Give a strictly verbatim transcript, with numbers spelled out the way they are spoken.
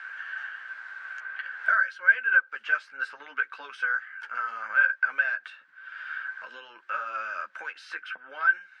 Alright, so I ended up adjusting this a little bit closer. Uh, I'm at a little uh, point six one.